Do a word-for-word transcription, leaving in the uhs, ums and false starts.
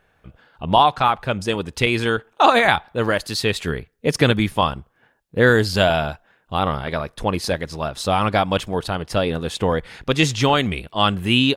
A mall cop comes in with a taser. Oh, yeah, the rest is history. It's going to be fun. There's, uh, well, I don't know, I got like twenty seconds left, so I don't got much more time to tell you another story. But just join me on the